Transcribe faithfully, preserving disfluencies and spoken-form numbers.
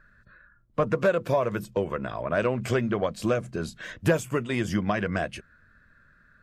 But the better part of it's over now, and I don't cling to what's left as desperately as you might imagine.